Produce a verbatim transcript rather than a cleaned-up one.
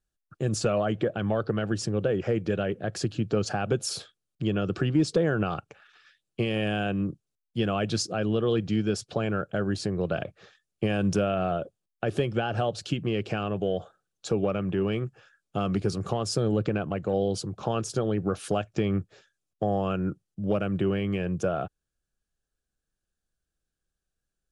And so I get, I mark them every single day. Hey, did I execute those habits, you know, the previous day or not? And, you know, I just, I literally do this planner every single day. And uh, I think that helps keep me accountable to what I'm doing um, because I'm constantly looking at my goals. I'm constantly reflecting on what I'm doing. And uh,